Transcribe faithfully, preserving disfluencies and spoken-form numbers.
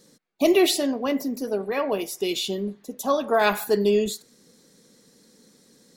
Henderson went into the railway station to telegraph the news